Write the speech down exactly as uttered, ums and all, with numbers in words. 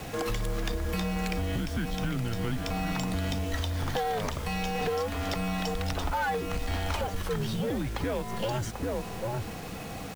Laissez tirer le nez, Holy cow, it's awesome.